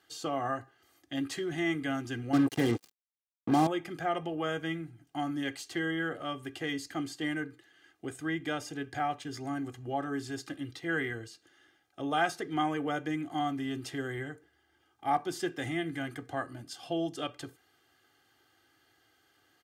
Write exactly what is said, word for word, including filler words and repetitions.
S A R, and two handguns in one case. Moly-compatible webbing on the exterior of the case comes standard with three gusseted pouches lined with water-resistant interiors. Elastic moly webbing on the interior, opposite the handgun compartments, holds up to